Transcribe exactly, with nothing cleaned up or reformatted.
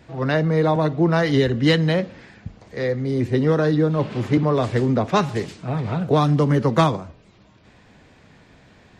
Ponerme la vacuna y el viernes eh, mi señora y yo nos pusimos la segunda fase, ah, vale. Cuando me tocaba.